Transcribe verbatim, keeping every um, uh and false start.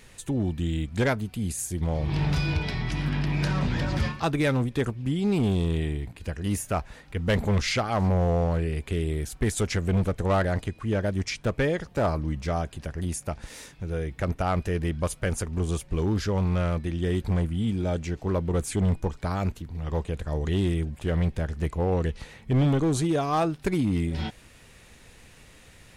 studi, graditissimo Adriano Viterbini, chitarrista che ben conosciamo e che spesso ci è venuto a trovare anche qui a Radio Città Aperta. Lui già chitarrista, eh, cantante dei Bud Spencer Blues Explosion, degli Hate My Village, collaborazioni importanti, Rocky Traoré, ultimamente Art Decore e numerosi altri.